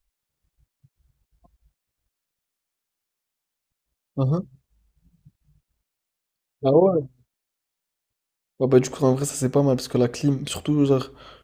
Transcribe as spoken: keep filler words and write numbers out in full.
Uhum. Ah ouais. Ouais, bah du coup en vrai ça c'est pas mal parce que la clim, surtout genre